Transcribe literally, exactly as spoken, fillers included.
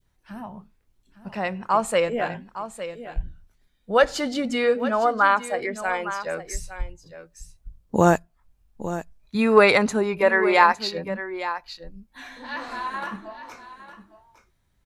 How? How? Okay, I'll say it yeah. then. I'll say it yeah. then. What should you do if what no one laughs you at your no science jokes? At your science jokes? What? What? You wait until you get you a reaction. Until you get a reaction.